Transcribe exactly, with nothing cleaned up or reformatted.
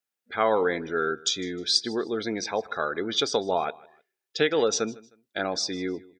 Power Ranger to Stuart losing his health card. It was just a lot. Take a listen, and I'll see you